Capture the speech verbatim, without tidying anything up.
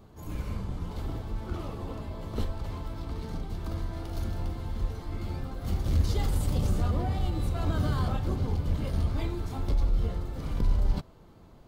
Justice reigns from above.